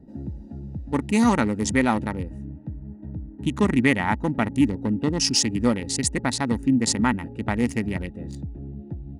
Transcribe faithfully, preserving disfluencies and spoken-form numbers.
¿Por qué ahora lo desvela otra vez? Kiko Rivera ha compartido con todos sus seguidores este pasado fin de semana que padece diabetes.